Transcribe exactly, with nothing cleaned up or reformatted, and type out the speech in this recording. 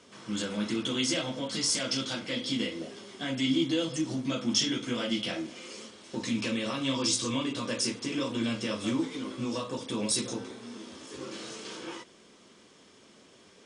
Nous avons été autorisés à rencontrer Sergio Tralcalquidel, un des leaders du groupe Mapuche le plus radical. Aucune caméra ni enregistrement n'étant accepté lors de l'interview, nous rapporterons ses propos.